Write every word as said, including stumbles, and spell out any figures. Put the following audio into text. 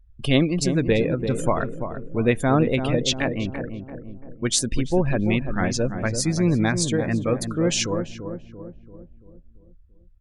came into the bay of Dhofar, where they found a ketch at anchor, which the people had made prize of by seizing the master and boat's crew ashore.